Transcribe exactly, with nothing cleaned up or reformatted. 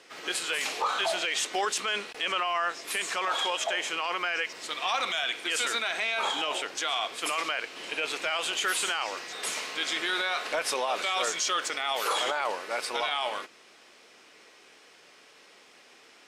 This is a this is a Sportsman M and R ten color twelve station automatic. It's an automatic. This yes, isn't sir. a hand no, sir. job. It's an automatic. It does a thousand shirts an hour. Did you hear that? That's a lot. A thousand shirts. shirts an hour. An hour. That's a an lot. An hour.